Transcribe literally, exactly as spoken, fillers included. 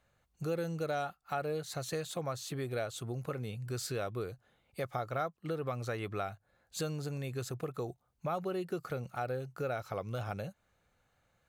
गोरों-गोरा आरो सासे समाज सिबिग्रा सुबुंफोरनि गोसोआबो एफाग्राब लोरबां जायोब्ला जों जोंनि गोसोफोरखौ माबोरै गोख्रों आरो गोरा खालामनो हानो?